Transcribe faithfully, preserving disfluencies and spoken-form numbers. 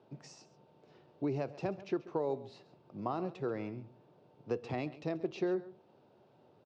We have temperature probes monitoring the tank temperature,